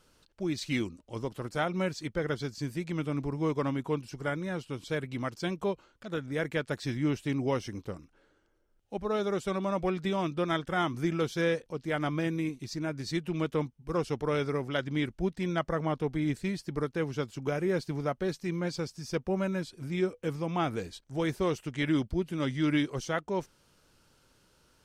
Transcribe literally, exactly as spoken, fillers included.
που ισχύουν. Ο δόκτωρ Τσάλμερς υπέγραψε τη συνθήκη με τον Υπουργό Οικονομικών της Ουκρανίας, τον Σέργι Μαρτσένκο, κατά τη διάρκεια ταξιδιού στην Ουάσιγκτον. Ο πρόεδρος των ΗΠΑ, Ντόναλντ Τραμπ, δήλωσε ότι αναμένει η συνάντησή του με τον Ρώσο πρόεδρο Βλαντιμίρ Πούτιν να πραγματοποιηθεί στην πρωτεύουσα της Ουγγαρίας, στη Βουδαπέστη, μέσα στις επόμενες δύο εβδομάδες. Βοηθός του κυρίου Πούτιν, ο Γιούρι Οσάκοφ,